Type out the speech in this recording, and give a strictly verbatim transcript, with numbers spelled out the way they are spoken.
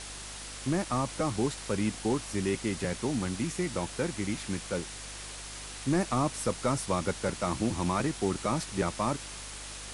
मैं आपका होस्ट फरीदकोट जिले के जैतो मंडी से डॉक्टर गिरीश मित्तल। मैं आप सबका स्वागत करता हूं हमारे पॉडकास्ट व्यापार